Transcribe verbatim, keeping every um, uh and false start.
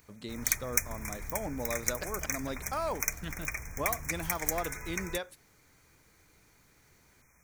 of Game Start on my phone while I was at work, and I'm like, oh, well, gonna have a lot of in-depth